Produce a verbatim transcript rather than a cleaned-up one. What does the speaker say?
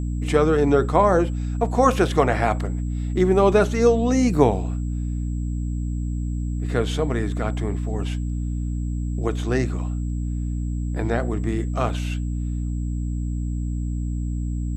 each other in their cars, of course that's going to happen, even though that's illegal. Because somebody has got to enforce what's legal, and that would be us.